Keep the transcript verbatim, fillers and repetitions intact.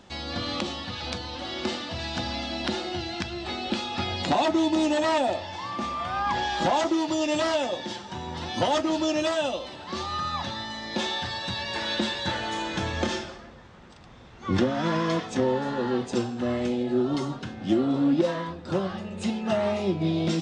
ขอดูมือหน่อยแล้วขอดูมือหน่อยแล้วขอดูมือหน่อยแล้วรักเธอเธอไม่รู้อยู่อย่างคนที่ไม่มี